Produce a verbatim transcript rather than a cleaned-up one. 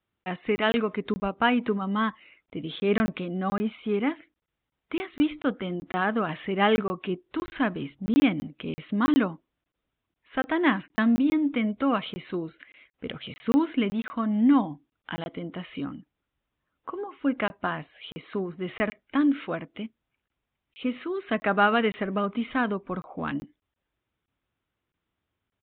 hacer algo que tu papá y tu mamá te dijeron que no hicieras? ¿Te has visto tentado a hacer algo que tú sabes bien que es malo? Satanás también tentó a Jesús, pero Jesús le dijo no a la tentación. ¿Cómo fue capaz Jesús de ser tan fuerte? Jesús acababa de ser bautizado por Juan.